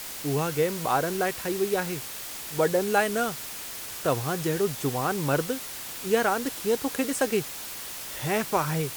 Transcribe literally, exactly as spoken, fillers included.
उहा गेम ॿारनि लाइ ठाही वई आहे, वॾनि लाइ न। तव्हां जहिड़ो जुवान मर्दु इहा रांदि कीअं थो खेॾे सघे? हैफ़ आहे।